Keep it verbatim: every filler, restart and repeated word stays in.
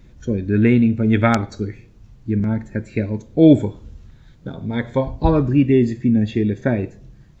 sorry, de lening van je vader terug. Je maakt het geld over. Nou, maak voor alle drie deze financiële feiten